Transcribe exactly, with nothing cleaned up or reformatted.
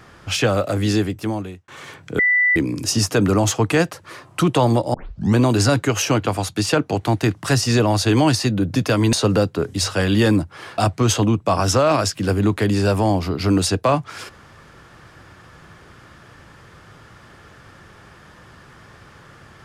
chercher à, à viser effectivement les, euh, les systèmes de lance-roquettes, tout en, en menant des incursions avec la force spéciale pour tenter de préciser le renseignement, essayer de déterminer une soldate israélienne, un peu sans doute par hasard. Est-ce qu'il l'avait localisé avant? je, je ne le sais pas.